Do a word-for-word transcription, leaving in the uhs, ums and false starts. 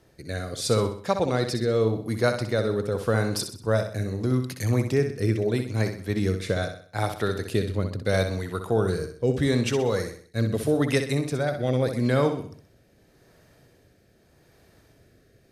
Now, so a couple nights ago, we got together with our friends Brett and Luke, and we did a late night video chat after the kids went to bed, and we recorded it. Hope you enjoy. And before we get into that, want to let you know